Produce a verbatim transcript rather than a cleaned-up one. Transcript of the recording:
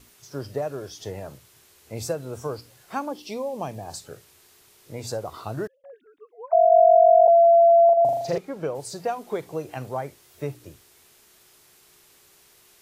master's debtors to him. And he said to the first, "How much do you owe my master?" And he said, "A hundred." "Take your bill, sit down quickly, and write fifty.